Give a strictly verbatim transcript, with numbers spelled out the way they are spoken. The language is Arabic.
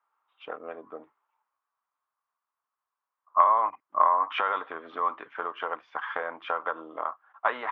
شغّل الدنيا. آه، آه، تشغّل التلفزيون، تقفله، تشغّل السخّان، تشغّل أي